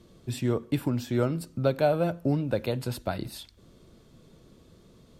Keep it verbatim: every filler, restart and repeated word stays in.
Definició i funcions de cada un d'aquests espais.